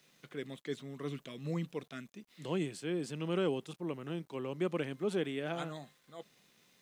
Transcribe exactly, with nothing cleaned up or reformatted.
Creemos que es un resultado muy importante. No, y ese, ese número de votos, por lo menos en Colombia, por ejemplo, sería... Ah, no, no.